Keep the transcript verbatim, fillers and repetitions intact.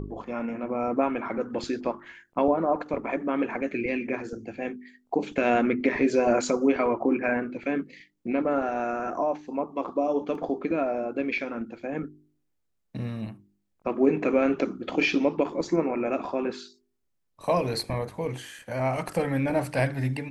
بطبخ يعني، انا ب- بعمل حاجات بسيطه، او انا اكتر بحب اعمل حاجات اللي هي الجاهزه، انت فاهم، كفته متجهزه اسويها واكلها، انت فاهم. انما اقف في مطبخ بقى وطبخ وكده، ده مش انا، انت فاهم. امم. طب وانت بقى، انت بتخش المطبخ اصلا ولا لا خالص؟ خالص ما بدخلش، آه، اكتر من ان انا افتح علبة الجبنة